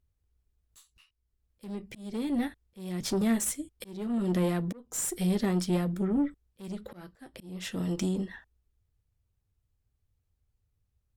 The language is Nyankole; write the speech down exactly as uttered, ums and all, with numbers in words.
Emipiira ena eya kinyaasi eri omunda ya bokisi ey'erangi ya bururu erikwaka ey'enshonda ina.